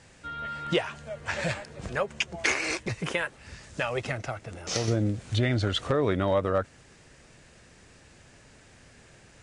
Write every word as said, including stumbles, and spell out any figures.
Yeah. Nope. Can't. No, we can't talk to them. Well, then, James, there's clearly no other